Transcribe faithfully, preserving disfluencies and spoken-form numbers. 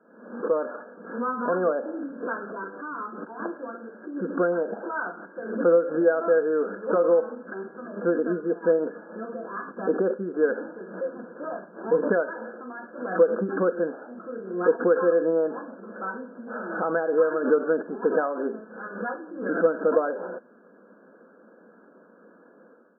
But anyway, just bring it. For those of you out there who struggle through the easiest things, it gets easier. It does. But keep pushing. It's worth it in the end. I'm out of here. I'm going to go drink some Shakeology. It's fun for my body.